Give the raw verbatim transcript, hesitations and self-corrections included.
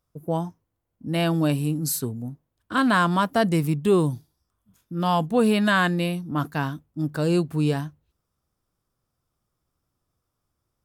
akwụkwọ n'enweghị nsogbu. A na-amata Davido na ọ bụghị naanị maka nka egwu ya.